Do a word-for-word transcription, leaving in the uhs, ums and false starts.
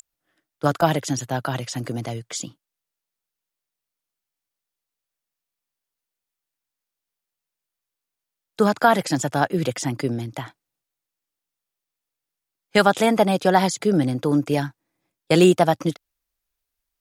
tuhatkahdeksansataakahdeksankymmentäyksi. tuhatkahdeksansataayhdeksänkymmentä. He ovat lentäneet jo lähes kymmenen tuntia ja liitävät nyt